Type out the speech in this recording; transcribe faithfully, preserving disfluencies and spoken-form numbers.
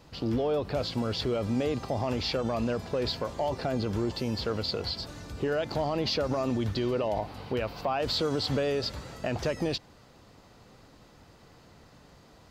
Loyal customers who have made Klahanie Chevron their place for all kinds of routine services. Here at Klahanie Chevron, we do it all. We have five service bays and technicians